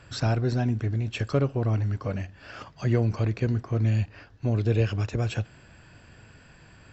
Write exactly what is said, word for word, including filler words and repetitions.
سر بزنید ببینید چه کار قرآنی میکنه. آیا اون کاری که میکنه مورد رغبت بچه